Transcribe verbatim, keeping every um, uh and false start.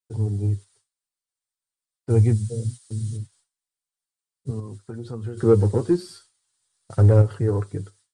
من البيت. كنت باجيب إمم، كنت باجيب ساندوتشات كده بطاطس عليها خيار كده.